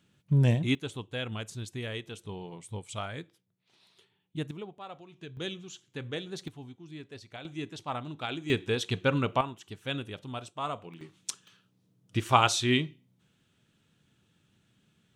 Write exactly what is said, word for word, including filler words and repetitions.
Ναι. Είτε στο τέρμα, είτε στην εστία, είτε στο, στο offside. Γιατί βλέπω πάρα πολλοί τεμπέληδες και φοβικούς διαιτητές. Οι καλοί διαιτητές παραμένουν καλοί διαιτητές και παίρνουν πάνω τους και φαίνεται, γι' αυτό μου αρέσει πάρα πολύ τη φάση.